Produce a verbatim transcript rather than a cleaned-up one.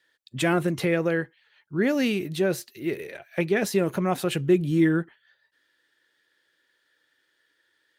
Jonathan Taylor really just, I guess, you know, coming off such a big year,